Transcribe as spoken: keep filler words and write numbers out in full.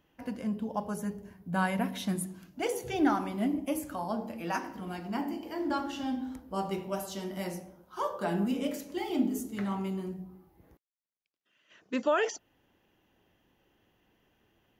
in two opposite directions. This phenomenon is called the electromagnetic induction, but the question is, how can we explain this phenomenon? Before